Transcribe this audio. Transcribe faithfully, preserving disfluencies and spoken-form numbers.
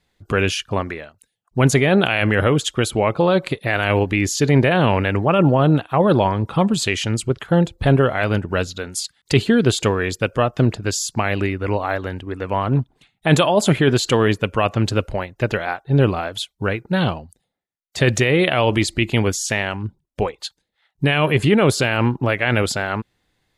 British Columbia. Once again, I am your host, Chris Wakaluk, and I will be sitting down in one-on-one, hour-long conversations with current Pender Island residents to hear the stories that brought them to this smiley little island we live on, and to also hear the stories that brought them to the point that they're at in their lives right now. Today, I will be speaking with Sam Boyt. Now, if you know Sam, like I know Sam,